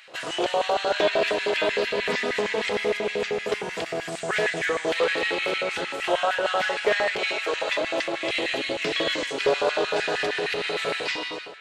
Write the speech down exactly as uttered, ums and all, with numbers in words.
Fly like an eagle.